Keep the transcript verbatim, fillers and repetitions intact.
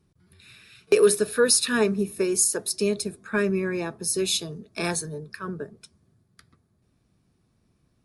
It was the first time he faced substantive primary opposition as an incumbent.